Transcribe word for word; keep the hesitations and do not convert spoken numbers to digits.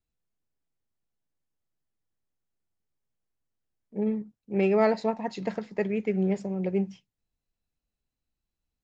امم ما يا جماعه لو سمحتوا محدش يتدخل في تربيه ابني مثلا ولا بنتي.